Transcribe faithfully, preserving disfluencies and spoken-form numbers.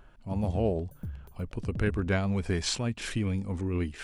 On the whole, I put the paper down with a slight feeling of relief.